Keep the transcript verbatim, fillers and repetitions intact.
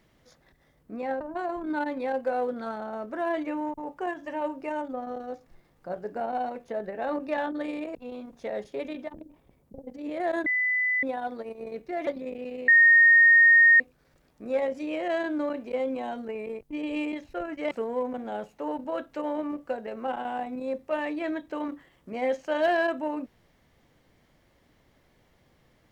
Negauna, negauna, braliukas draugelas, kad gaučiau draugelį, inčia širdį, dienelį, perlį. Ne vienu dienelį, sudėtum, nastų būtum, kad mani paimtum, mėsą būtum.